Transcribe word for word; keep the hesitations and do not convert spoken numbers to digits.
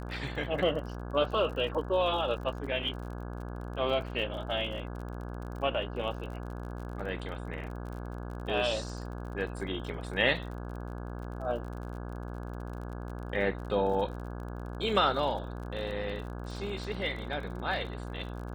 まあそうですね、ここはまださすがに小学生の範囲内、まだいけますね。まだいきますね。よし、はい、じゃあ次いきますね。はい。えー、っと今の、えー、新紙幣になる前ですね。